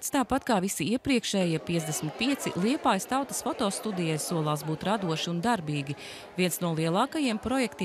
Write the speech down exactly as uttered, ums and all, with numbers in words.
Tāpat kā visi iepriekšējie piecdesmit pieci, Liepājas tautas fotostudijai solās būt radoši un darbīgi. Viens no lielākajiem projektiem